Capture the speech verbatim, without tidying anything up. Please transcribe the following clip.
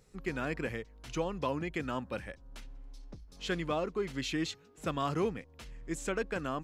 के नायक रहे जॉन बाउने के नाम पर है। शनिवार को एक विशेष समारोह में इस सड़क का नाम